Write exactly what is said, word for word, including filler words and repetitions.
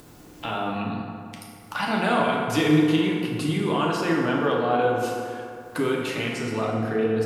Um, I don't know. Do, can you, do you honestly remember a lot of good chances allowed in creative